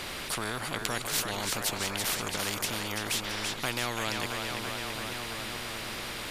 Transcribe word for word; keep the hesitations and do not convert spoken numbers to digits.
career. I practiced law in Pennsylvania for about eighteen years. I now run the